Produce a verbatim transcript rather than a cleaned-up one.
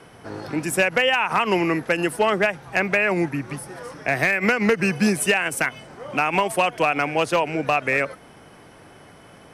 nti se be ya hanom no mpanyefo hwe embe ye hu bibi eh me me bibi nsi ansa na amanfo ato anamo se o mu ba be